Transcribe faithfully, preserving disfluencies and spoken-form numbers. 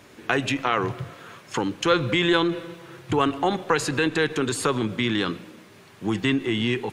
I G R from twelve billion to an unprecedented twenty-seven billion within a year of